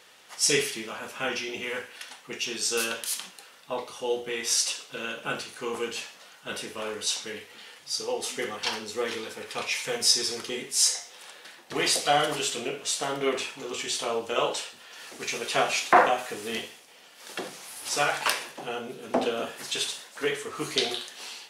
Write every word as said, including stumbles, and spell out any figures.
safety. I have Hygiene here, which is uh, alcohol-based uh, anti-COVID, antivirus spray. So I'll spray my hands regularly if I touch fences and gates. Waistband, just a standard military-style belt, which I've attached to the back of the sack, and, and uh, it's just great for hooking